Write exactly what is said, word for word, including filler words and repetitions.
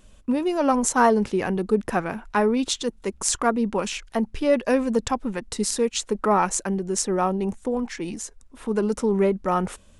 Moving along silently under good cover, I reached a thick, scrubby bush and peered over the top of it to search the grass under the surrounding thorn trees for the little red-brown